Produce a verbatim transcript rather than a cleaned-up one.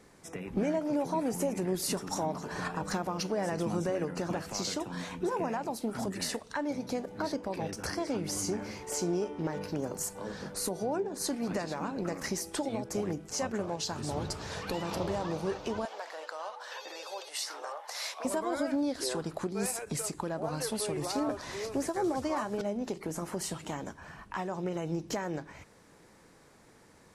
Mélanie Laurent ne cesse de nous surprendre. Après avoir joué à l'ado rebelle au cœur d'artichaut, la voilà dans une production américaine indépendante très réussie, signée Mike Mills. Son rôle, celui d'Anna, une actrice tourmentée mais diablement charmante, dont va tomber amoureux Ewan McGregor, le héros du film. Mais avant de revenir sur les coulisses et ses collaborations sur le film, nous avons demandé à Mélanie quelques infos sur Cannes. Alors Mélanie, Cannes,